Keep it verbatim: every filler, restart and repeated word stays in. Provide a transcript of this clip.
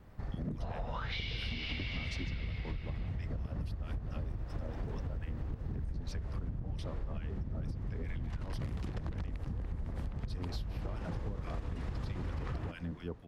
onko se sisällä Gotlannin liikelaitosta tai, tai, tai tuota, niin, sen sektorin osa tai, tai sitten erillinen osa, niin siis aina suoraan siitä, että tulee niin kuin joku